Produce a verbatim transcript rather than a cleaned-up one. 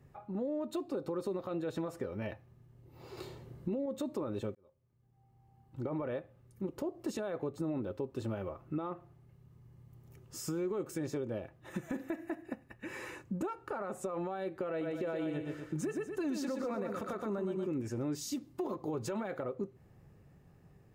もうちょっとで取れそうな感じはしますけどね。もうちょっとなんでしょうけど。頑張れ。もう取ってしまえばこっちのもんだよ。取ってしまえば。な。すごい苦戦してるね。だからさ、前から行きゃいいね。絶対後ろからね、かたくなに行くんですよね。尻尾がこう邪魔やから、うっ